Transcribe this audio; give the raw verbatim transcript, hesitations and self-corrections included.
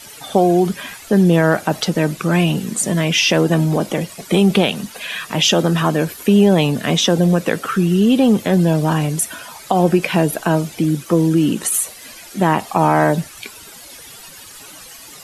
hold the mirror up to their brains and I show them what they're thinking. I show them how they're feeling. I show them what they're creating in their lives, all because of the beliefs that are